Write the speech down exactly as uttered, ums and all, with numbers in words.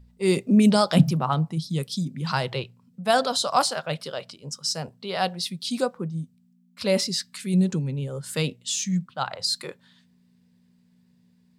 øh, mindret rigtig meget om det hierarki, vi har i dag. Hvad der så også er rigtig, rigtig interessant, det er, at hvis vi kigger på de klassisk kvindedominerede fag, sygeplejerske,